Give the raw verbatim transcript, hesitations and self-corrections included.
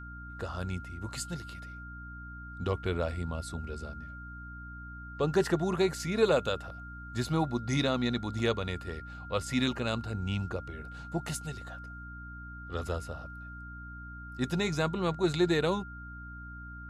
کہانی تھی، وہ کس نے لکھی تھی؟ ڈاکٹر راہی معصوم رضا نے۔ پنکج کپور کا ایک سیریل آتا تھا جس میں وہ بدھی رام یعنی بدھیا بنے تھے اور سیریل کا نام تھا نیم کا پیڑ، وہ کس نے لکھا تھا؟ رضا صاحب نے۔ اتنے ایگزامپل میں آپ کو اس لیے دے رہا ہوں